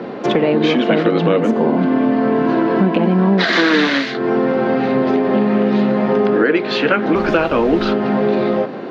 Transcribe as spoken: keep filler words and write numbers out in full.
Yesterday we were flirting in high school. We're getting old. You ready? Because you don't look that old.